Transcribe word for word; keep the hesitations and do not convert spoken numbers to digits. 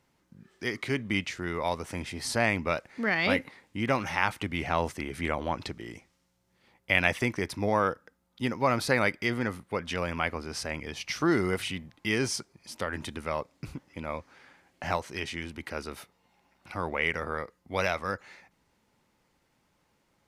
it could be true, all the things she's saying, but right. like you don't have to be healthy if you don't want to be. And I think it's more, you know, what I'm saying, like even if what Jillian Michaels is saying is true, if she is starting to develop, you know, health issues because of her weight or her whatever,